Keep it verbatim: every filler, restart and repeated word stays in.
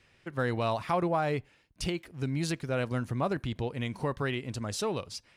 it very well. How do I take the music that I've learned from other people and incorporate it into my solos?